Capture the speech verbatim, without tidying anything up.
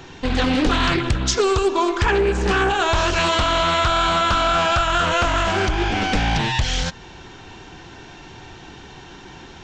그냥만 주고 간 사람